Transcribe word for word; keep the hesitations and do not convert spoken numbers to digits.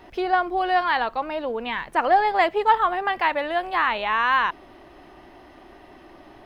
พี่เริ่มพูดเรื่องอะไรเราก็ไม่รู้เนี่ยจากเรื่องเล็กๆพี่ก็ทำให้มันกลายเป็นเรื่องใหญ่อะ